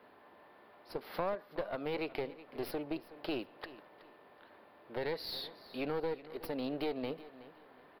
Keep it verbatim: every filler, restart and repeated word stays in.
So for the American, this will be Kate, whereas you know that it's an Indian name.